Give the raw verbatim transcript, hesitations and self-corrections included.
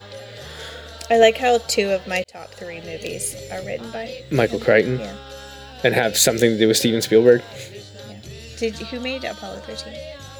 I like how two of my top three movies are written by Michael Crichton. Yeah. And have something to do with Steven Spielberg. Yeah. Did who made Apollo thirteen?